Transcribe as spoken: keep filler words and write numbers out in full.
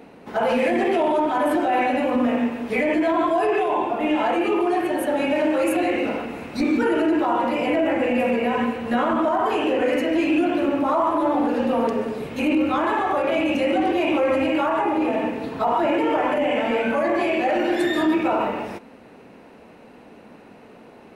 அதை இழந்துட்டோம் மனசு பயந்தது உண்மை. இழந்துதான் போயிட்டோம் அப்படின்னு அறிவு கூட சில சமயங்கள் போய் சொல்லிருக்கோம். இப்ப இருந்து பார்த்துட்டு என்ன பண்றீங்க அப்படின்னா, நான் பார்த்து இந்த வெளிச்சத்தை இன்னொருத்தரும் பார்க்கணும்னு உங்களுக்கு தோணுது. இது இப்ப காணாம போயிட்டா இந்த ஜென்மத்துக்கு என் குழந்தைய காட்ட முடியாது. அப்ப என்ன பண்றேன், நான் என் குழந்தைய கருத்து தூக்கி பார்ப்பேன்.